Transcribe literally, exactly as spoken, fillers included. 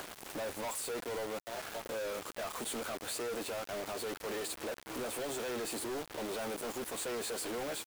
wij verwachten zeker wel dat we uh, ja, goed zullen gaan presteren dit jaar. En we gaan zeker voor de eerste plek. Dat is voor ons een realistisch doel, want we zijn met een groep van zevenenzestig jongens.